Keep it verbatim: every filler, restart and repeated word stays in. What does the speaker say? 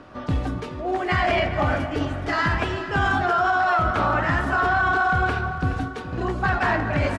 Una deportista y todo corazón. Tu papá empresa.